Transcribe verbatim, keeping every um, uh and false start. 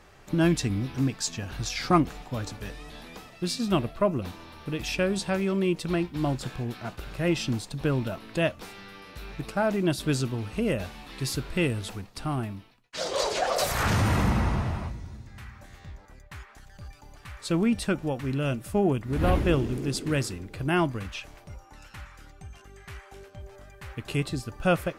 noting that the mixture has shrunk quite a bit. This is not a problem, but it shows how you'll need to make multiple applications to build up depth. The cloudiness visible here disappears with time. So we took what we learnt forward with our build of this resin canal bridge. The kit is the perfect